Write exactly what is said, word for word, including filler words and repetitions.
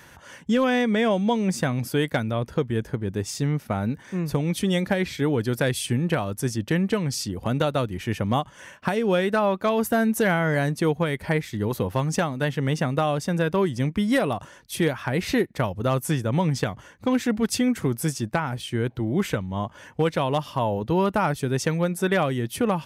因为没有梦想，所以感到特别特别的心烦。从去年开始，我就在寻找自己真正喜欢的到底是什么，还以为到高三自然而然就会开始有所方向，但是没想到现在都已经毕业了，却还是找不到自己的梦想，更是不清楚自己大学读什么。我找了好多大学的相关资料，也去了